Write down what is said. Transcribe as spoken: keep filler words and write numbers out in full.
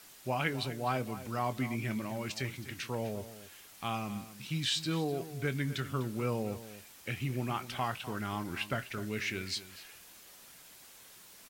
while he was alive of browbeating him and always taking control, um, he's still bending to her will, and he will not talk to her now and respect her wishes.